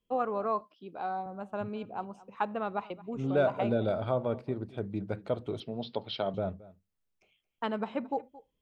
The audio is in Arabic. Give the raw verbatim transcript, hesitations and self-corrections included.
يدور وراك، يبقى مثلا يبقى مس- حد ما بحبوش ولا لا لا حاجة. لا، هذا كثير بتحبيه، تذكرته اسمه مصطفى شعبان. انا بحبه